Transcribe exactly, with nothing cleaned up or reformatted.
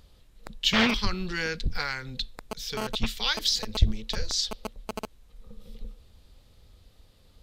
two hundred thirty-five centimeters.